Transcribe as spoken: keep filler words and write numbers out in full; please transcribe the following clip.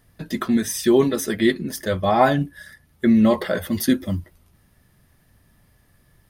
Die Kommission das Ergebnis der Wahlen im Nordteil von Zypern.